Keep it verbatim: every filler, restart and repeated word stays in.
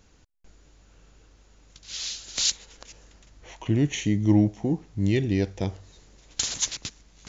включи группу не лето